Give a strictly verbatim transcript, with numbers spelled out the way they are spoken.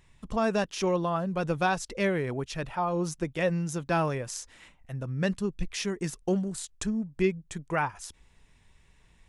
Apply that shoreline by the vast area which had housed the Gens of Dalius, and the mental picture is almost too big to grasp.